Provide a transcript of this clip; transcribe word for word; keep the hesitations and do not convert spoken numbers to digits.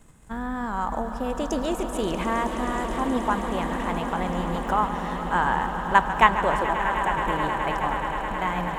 อ่าโอเคจริงๆยี่สิบสี่ถ้าถ้าถ้ามีความเสี่ยงนะคะในกรณีนี้ก็รับการตรวจสุขภาพประจำปีไปก่อนได้นะ